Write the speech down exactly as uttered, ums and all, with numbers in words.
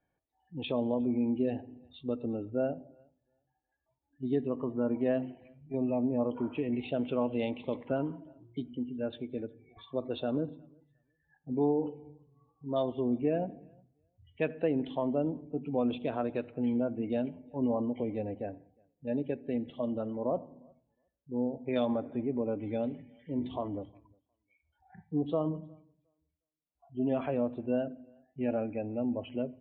Inshaalloh bugungi suhbatimizda yigit va qizlarga yo'llarni yorituvchi ellik shamchiroq degan kitobdan ikkinchi darsga kelib suhbatlashamiz. Bu mavzuga katta imtihondan o'tib olishga harakat qilinglar degan unvonni qo'ygan ekan. Ya'ni katta imtihondan murod bu qiyomatdagi bo'ladigan imtihondir. Inson dunyo hayotida yaralgandan boshlab